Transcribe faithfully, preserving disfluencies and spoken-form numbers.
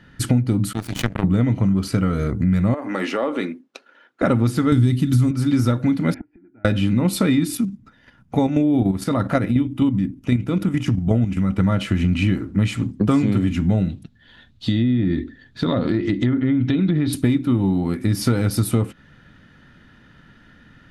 Esses conteúdos que você tinha problema quando você era menor, mais jovem, cara, você vai ver que eles vão deslizar com muito mais facilidade. Não só isso, como, sei lá, cara, YouTube tem tanto vídeo bom de matemática hoje em dia, mas tipo, tanto Sim. vídeo bom, que, sei lá, eu, eu entendo e respeito essa, essa sua